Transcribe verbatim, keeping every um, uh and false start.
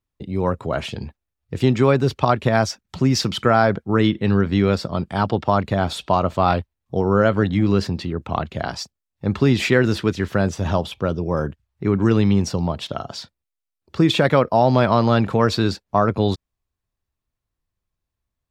your question. If you enjoyed this podcast, please subscribe, rate, and review us on Apple Podcasts, Spotify, or wherever you listen to your podcast. And please share this with your friends to help spread the word. It would really mean so much to us. Please check out all my online courses, articles,